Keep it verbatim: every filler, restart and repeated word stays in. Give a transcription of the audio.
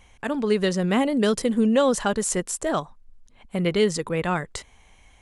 I don't believe there's a man in Milton who knows how to sit still. And it is a great art.